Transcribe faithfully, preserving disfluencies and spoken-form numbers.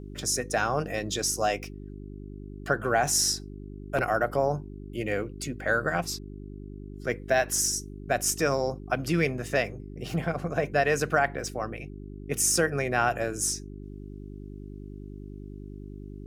to sit down and just like progress an article, you know, two paragraphs. Like that's, that's still, I'm doing the thing, you know, like that is a practice for me. It's certainly not as